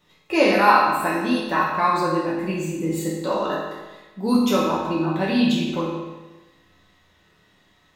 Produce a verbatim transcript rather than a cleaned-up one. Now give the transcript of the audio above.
che era fallita a causa della crisi del settore. Guccio va prima a Parigi, poi